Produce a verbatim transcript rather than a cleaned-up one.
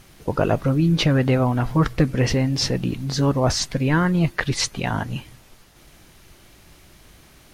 All'epoca la provincia vedeva una forte presenza di zoroastriani e cristiani.